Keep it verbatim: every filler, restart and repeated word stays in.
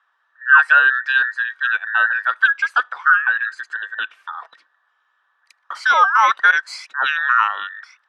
So I'll get streamlined.